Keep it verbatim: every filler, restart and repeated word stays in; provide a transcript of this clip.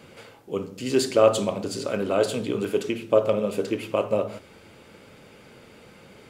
Und dieses klar zu machen, das ist eine Leistung, die unsere Vertriebspartnerinnen und Vertriebspartner